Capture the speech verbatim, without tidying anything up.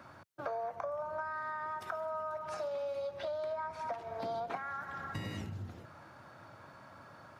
무궁화 꽃이 피었습니다.